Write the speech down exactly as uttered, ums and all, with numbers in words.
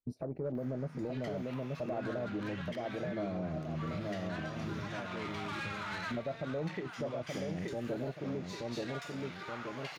اصحابي كده اللي هم الناس اللي هم اللي هم الناس تبع ابو لهب والناس تبع ابو لهب ما دخلهمش السبعه كان بيعملوا كل كان بيعملوا كل كان بيعملوا